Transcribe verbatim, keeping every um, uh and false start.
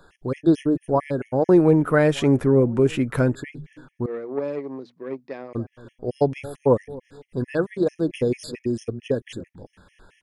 Weight is required only when crashing through a bushy country where a wagon must break down all before. In every other case, it is objectionable.